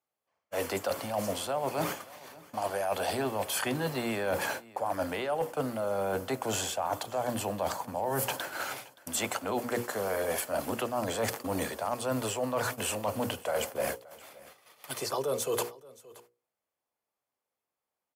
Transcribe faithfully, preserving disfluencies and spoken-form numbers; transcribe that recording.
Hij deed dat niet allemaal zelf, hè. Maar wij hadden heel wat vrienden die uh, kwamen meehelpen. Uh, dikwijls zaterdag en zondagmorgen. Een zeker ogenblik uh, heeft mijn moeder dan gezegd, het moet niet gedaan zijn de zondag. De zondag moet het thuis blijven. Het is altijd een soort